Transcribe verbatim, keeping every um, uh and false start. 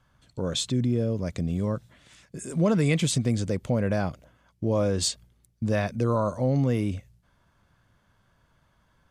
or a studio like in New York. One of the interesting things that they pointed out was that there are only